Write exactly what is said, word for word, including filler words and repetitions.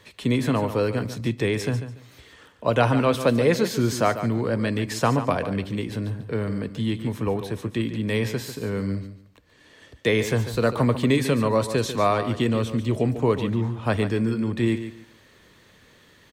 kineserne om at få adgang til de data. Og der har man også fra N A S A's side sagt nu, at man ikke samarbejder med kineserne, øhm, at de ikke må få lov til at få del i N A S A's øhm, data. Så der kommer kineserne nok også til at svare igen også med de rumporter, de nu har hentet ned nu. Det er ikke